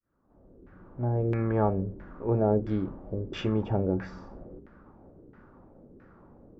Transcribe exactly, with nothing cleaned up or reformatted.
Naengmyeon, unagi, and chimichangas.